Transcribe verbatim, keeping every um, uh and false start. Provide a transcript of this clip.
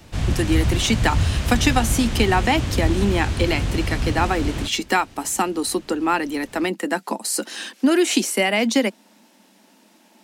di elettricità faceva sì che la vecchia linea elettrica che dava elettricità passando sotto il mare direttamente da Kos non riuscisse a reggere